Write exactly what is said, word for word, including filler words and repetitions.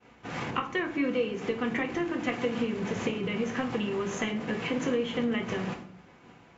After a few days, the contractor contacted him to say that his company was sent a cancellation letter.